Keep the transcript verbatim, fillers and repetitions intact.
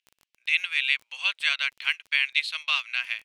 ਦਿਨ ਵੇਲੇ ਬਹੁਤ ਜ਼ਿਆਦਾ ਠੰਡ ਪੈਣ ਦੀ ਸੰਭਾਵਨਾ ਹੈ।